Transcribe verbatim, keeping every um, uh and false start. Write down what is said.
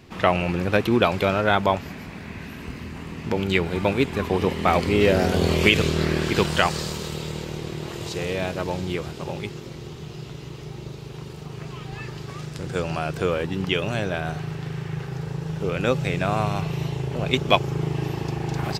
trồng mà mình có thể chủ động cho nó ra bông. Bông nhiều hay bông ít thì phụ thuộc vào cái uh, kỹ thuật kỹ thuật trồng, sẽ ra bông nhiều hay bông ít. Thường thường mà thừa dinh dưỡng hay là thừa nước thì nó rất là ít bông, nó